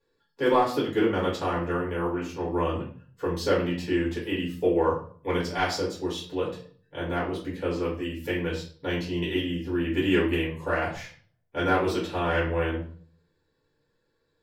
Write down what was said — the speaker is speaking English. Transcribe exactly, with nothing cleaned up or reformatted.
They lasted a good amount of time during their original run from seventy-two to eighty-four when its assets were split, and that was because of the famous nineteen eighty-three video game crash. And that was a time when